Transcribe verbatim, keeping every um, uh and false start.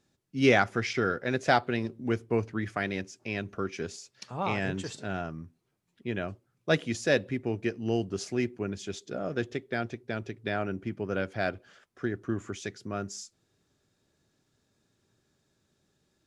Yeah, for sure. And it's happening with both refinance and purchase. Oh, and, interesting. Um, you know, like you said, people get lulled to sleep when it's just, oh, they tick down, tick down, tick down. And people that have had pre-approved for six months